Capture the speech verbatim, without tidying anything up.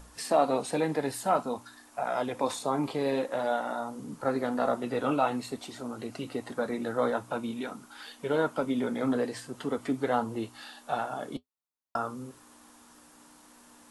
Esatto, se l'è interessato, eh, le posso anche eh, in pratica andare a vedere online se ci sono dei ticket per il Royal Pavilion. Il Royal Pavilion è una delle strutture più grandi eh,